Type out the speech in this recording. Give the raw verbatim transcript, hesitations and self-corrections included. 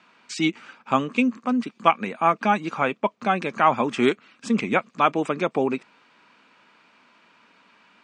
是行經賓夕法尼亞街以及北街嘅交口處。星期一，大部分嘅暴力